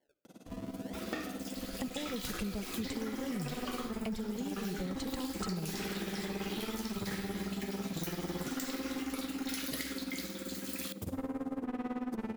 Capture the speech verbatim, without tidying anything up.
An order to conduct you to a room, and to leave you there to talk to me.